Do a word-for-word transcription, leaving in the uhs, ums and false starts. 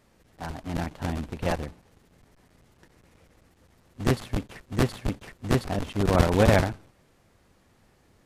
uh, in our time together. This, ret- this, ret- this, as you are aware,